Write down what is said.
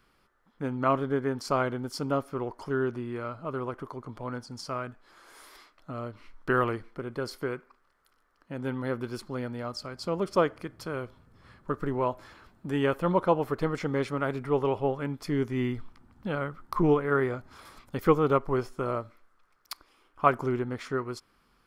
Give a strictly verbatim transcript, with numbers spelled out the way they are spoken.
then mounted it inside, and it's enough it'll clear the uh, other electrical components inside. Uh, barely, but it does fit. And then we have the display on the outside. So it looks like it uh, worked pretty well. The uh, thermocouple for temperature measurement, I had to drill a little hole into the uh, cool area. I filled it up with uh, hot glue to make sure it was